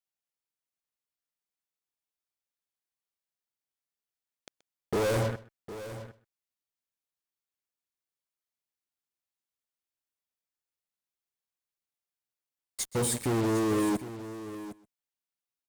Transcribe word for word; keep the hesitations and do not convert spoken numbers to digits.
Ouais, ouais. Je pense que